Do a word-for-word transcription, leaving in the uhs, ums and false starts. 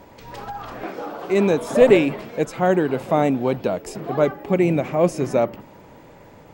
In the city, it's harder to find wood ducks. By putting the houses up